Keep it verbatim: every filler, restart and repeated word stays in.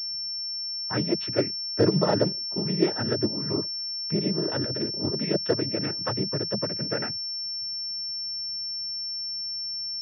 ஐஎச்கள் பெரும்பாலும் குவிய அல்லது உள்ளூர், பிரிவு அல்லது உறுதியற்றவை என வகைப்படுத்தப்படுகின்றன.